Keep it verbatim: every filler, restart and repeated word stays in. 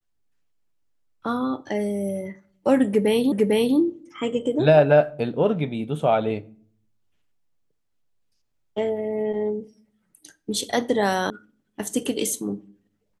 اه آه، أرج باين أرج باين حاجة كده. لا لا، الأورج بيدوسوا عليه. آه، مش قادرة أفتكر اسمه.